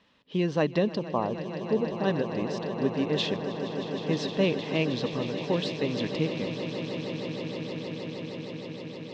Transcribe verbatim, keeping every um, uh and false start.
He is identified, for the time at least, with the issue. His fate hangs upon the course things are taking.